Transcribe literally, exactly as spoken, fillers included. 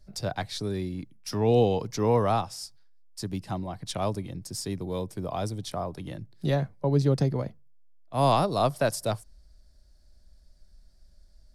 to actually draw draw us to become like a child again, to see the world through the eyes of a child again. Yeah. What was your takeaway? Oh, I love that stuff.